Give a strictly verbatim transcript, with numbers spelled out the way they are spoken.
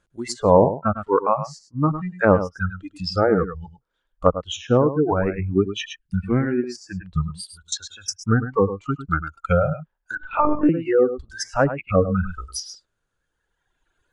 We saw, and for us, nothing else can be desirable but to show the way in which the various symptoms which suggest mental treatment occur and how they yield to the psychical methods.